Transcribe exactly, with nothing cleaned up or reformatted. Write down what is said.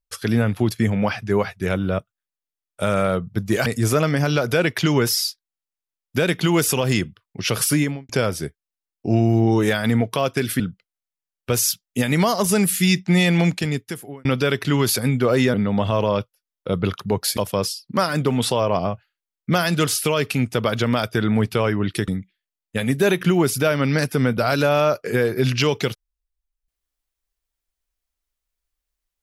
خلينا نفوت فيهم واحدة واحدة هلأ. أه بدي يا زلمة هلأ ديريك لويس ديريك لويس رهيب وشخصية ممتازة ويعني مقاتل في، بس يعني ما أظن في اثنين ممكن يتفقوا إنه ديريك لويس عنده أي إنه مهارات بالبوكس قفص، ما عنده مصارعة، ما عنده السترايكينج تبع جماعة المويتاي والكيكينج. يعني ديريك لويس دائما معتمد على الجوكر